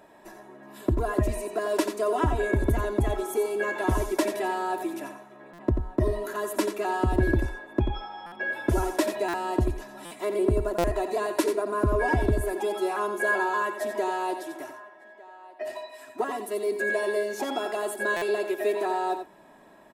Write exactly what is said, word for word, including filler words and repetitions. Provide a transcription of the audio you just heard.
What is about Peter? Why every time I be saying I got the Peter, Peter? Um, has nika nika. What Peter, Peter? And then you better get your table, mama. Why let's get your arms all cheetah, cheetah. Why until you do that? Shabaga smile like a feta.